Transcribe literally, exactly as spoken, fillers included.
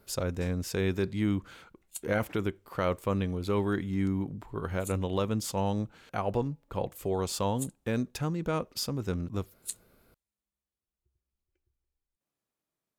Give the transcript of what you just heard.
side there and say that you, after the crowdfunding was over, you were, had an eleven song album called For a Song. And tell me about some of them. The